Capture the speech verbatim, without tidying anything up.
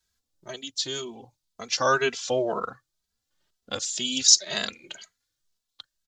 ninety-two. Uncharted four. A Thief's End.